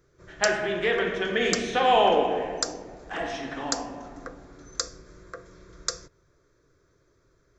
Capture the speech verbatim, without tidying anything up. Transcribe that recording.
has been given to me, so as you go.